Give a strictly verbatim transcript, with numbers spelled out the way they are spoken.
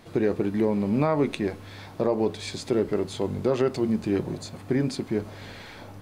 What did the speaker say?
При определенном навыке работы сестры операционной даже этого не требуется. В принципе,